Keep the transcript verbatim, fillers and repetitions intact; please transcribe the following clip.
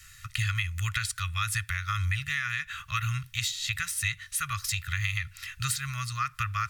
कि हमें वोटर्स का वाज़ेह पैगाम मिल गया है और हम इस शिकस्त से सबक सीख रहे हैं। दूसरे मौज़ूआत पर बात